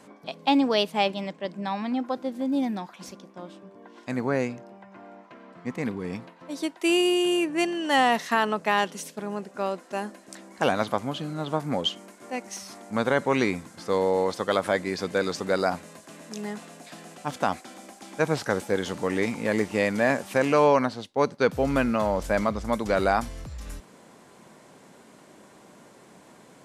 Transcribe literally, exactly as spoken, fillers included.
Anyway, θα έβγαινε προτινόμενη, οπότε δεν την ενόχλησε και τόσο. Anyway. Γιατί anyway? Γιατί δεν uh, χάνω κάτι στην πραγματικότητα. Καλά, ένας βαθμός είναι ένας βαθμός. Εντάξει. Μετράει πολύ στο, στο καλαθάκι, στο τέλος, στον καλά. Ναι. Αυτά. Δεν θα σας καθυστερήσω πολύ, η αλήθεια είναι. Θέλω να σας πω ότι το επόμενο θέμα, το θέμα του γκαλά,